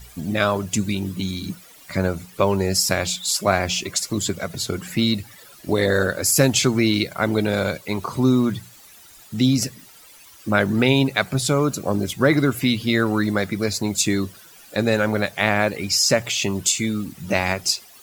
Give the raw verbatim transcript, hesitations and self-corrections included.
now doing the kind of bonus slash, slash exclusive episode feed, where essentially I'm going to include these, my main episodes on this regular feed here where you might be listening to, and then I'm going to add a section to that